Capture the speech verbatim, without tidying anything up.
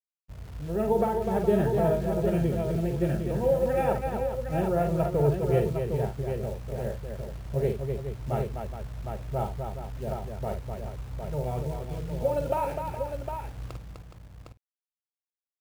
We're going to go back and have dinner. That's what we're going to do. We're going to make dinner. Don't know what we're going to have. And we're having leftover spaghetti. Yeah, spaghetti. There. Okay, okay. Bye. Bye. Bye. Bye. Bye. Yeah. Bye. Bye. Bye. No, I'll go in the back. Go in the back.